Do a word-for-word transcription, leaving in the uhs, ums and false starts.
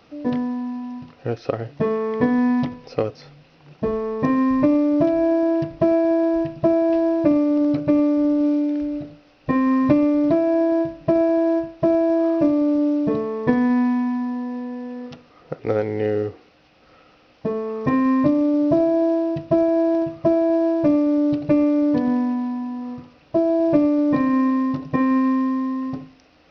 Oh, sorry. So it's and then you